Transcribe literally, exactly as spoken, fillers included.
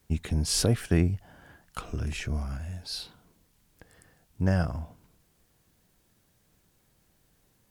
you can safely close your eyes. Now,